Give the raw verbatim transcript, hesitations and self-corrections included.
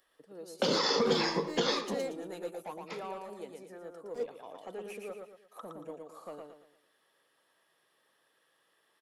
特别喜欢，对最著名的那个狂飙，他演技真的特别好，他就是个很很很